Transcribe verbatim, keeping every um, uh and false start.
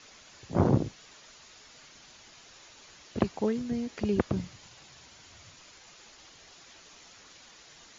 Прикольные клипы.